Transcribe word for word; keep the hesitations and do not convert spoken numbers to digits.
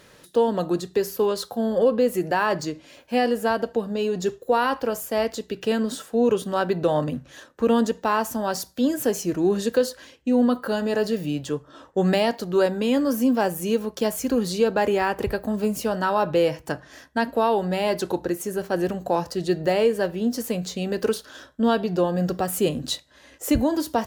estômago de pessoas com obesidade realizada por meio de quatro a sete pequenos furos no abdômen, por onde passam as pinças cirúrgicas e uma câmera de vídeo. O método é menos invasivo que a cirurgia bariátrica convencional aberta, na qual o médico precisa fazer um corte de dez a vinte centímetros no abdômen do paciente. Segundo os participantes,